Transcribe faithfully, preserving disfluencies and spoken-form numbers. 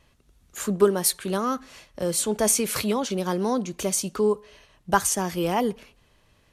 football masculin euh, sont assez friands généralement du classico Barça-Real.